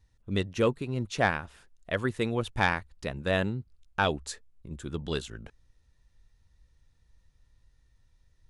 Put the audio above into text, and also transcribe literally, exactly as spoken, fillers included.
Amid joking and chaff, everything was packed and then out into the blizzard.